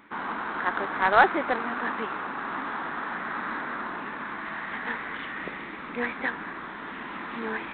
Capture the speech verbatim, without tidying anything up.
Takut salah sih ternyata Bi. Nyos dong. Nyos.